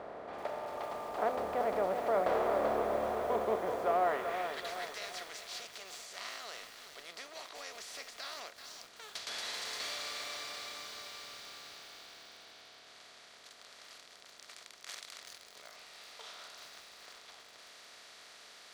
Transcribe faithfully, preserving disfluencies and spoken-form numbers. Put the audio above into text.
I'm gonna go with throwing. Sorry. The correct answer was chicken salad, but you do walk away with six dollars.